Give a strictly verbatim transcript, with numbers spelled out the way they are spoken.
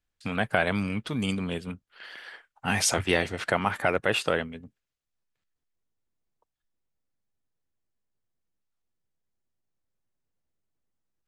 Não, né, cara? É muito lindo mesmo. Ah, essa viagem vai ficar marcada pra história, amigo.